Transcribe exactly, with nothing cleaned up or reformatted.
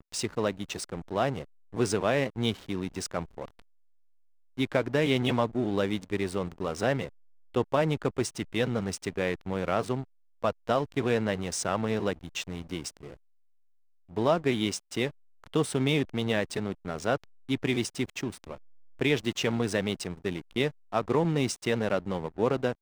в психологическом плане, вызывая нехилый дискомфорт. И когда я не могу уловить горизонт глазами, то паника постепенно настигает мой разум, подталкивая на не самые логичные действия. Благо есть те, кто сумеют меня оттянуть назад и привести в чувство, прежде чем мы заметим вдалеке огромные стены родного города